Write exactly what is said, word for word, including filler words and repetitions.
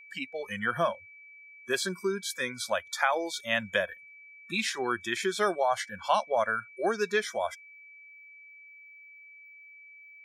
people in your home. This includes things like towels and bedding. Be sure dishes are washed in hot water or the dishwasher.